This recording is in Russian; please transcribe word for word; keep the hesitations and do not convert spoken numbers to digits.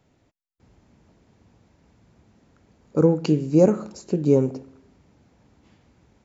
руки вверх студент